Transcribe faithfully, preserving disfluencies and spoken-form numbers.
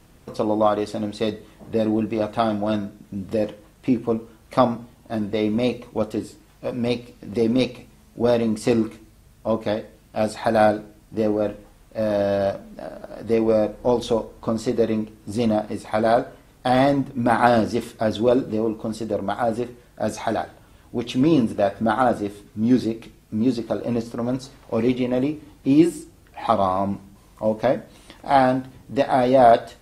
Sallallahu Alaihi Wasallam said, there will be a time when their people come and they make what is, uh, make they make wearing silk, okay, as halal. They were, uh, uh, they were also considering zina is halal, and ma'azif as well. They will consider ma'azif as halal, which means that ma'azif, music, musical instruments, originally is haram, okay? And the ayat